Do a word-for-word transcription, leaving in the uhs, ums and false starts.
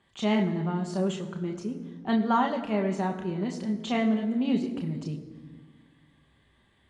chairman of our social committee, and Lila Carey is our pianist and chairman of the music committee.